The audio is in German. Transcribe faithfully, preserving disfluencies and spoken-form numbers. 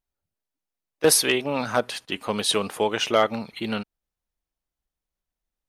Deswegen hat die Kommission vorgeschlagen, Ihnen